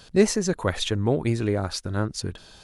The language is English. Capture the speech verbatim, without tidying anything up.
This is a question more easily asked than answered.